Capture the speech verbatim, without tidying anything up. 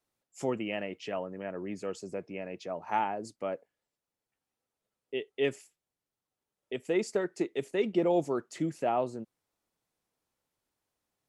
for the N H L and the amount of resources that the N H L has. But if if they start to if they get over two thousand